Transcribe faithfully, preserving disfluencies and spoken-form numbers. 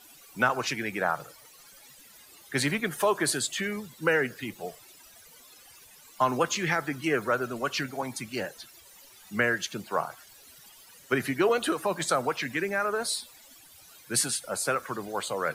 not what you're going to get out of it. Because if you can focus as two married people on what you have to give rather than what you're going to get, marriage can thrive. But if you go into it focused on what you're getting out of this, this is a setup for divorce already.